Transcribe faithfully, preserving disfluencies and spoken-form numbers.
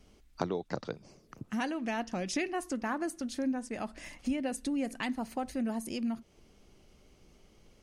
Hallo Katrin. Hallo Berthold, schön, dass du da bist und schön, dass wir auch hier, dass du jetzt einfach fortführen. Du hast eben noch